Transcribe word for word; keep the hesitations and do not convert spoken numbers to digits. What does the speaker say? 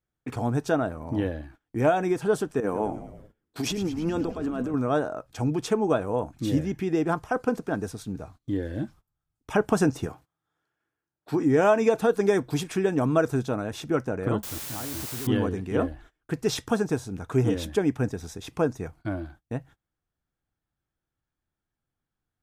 경험했잖아요. 예. 외환위기 터졌을 때요. 구십육 년도까지만 해도 우리나라 정부 채무가요. 예. 지디피 대비 한 팔 퍼센트밖에 안 됐었습니다. 예. 팔 퍼센트요. 구, 외환위기가 터졌던 게 구십칠 년 연말에 터졌잖아요. 십이월 달에요. 그렇죠. 아이엠에프 조정이 된 게요. 예. 그때 십 퍼센트였습니다. 그 해 예. 십 점 이 퍼센트였었어요. 십 퍼센트요. 예. 예?